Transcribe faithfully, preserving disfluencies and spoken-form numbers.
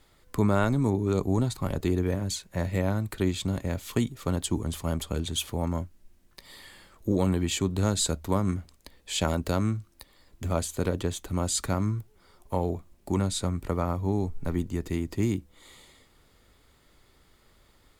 På mange måder understreger dette vers, at Herren Krishna er fri for naturens fremtrædelsesformer. Ordene Vishuddha Sattvam, Shantam, Dvastarajastamaskham og Gunasam Pravaho Navidyate